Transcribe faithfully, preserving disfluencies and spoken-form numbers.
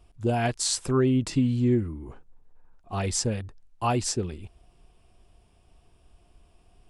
That's three to you, I said icily.